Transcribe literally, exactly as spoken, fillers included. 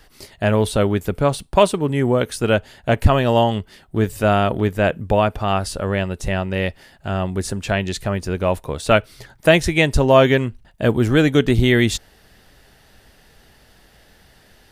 and also with the poss- possible new works that are, are coming along with uh, with that bypass around the town there, um, with some changes coming to the golf course. So thanks again to Logan. It was really good to hear his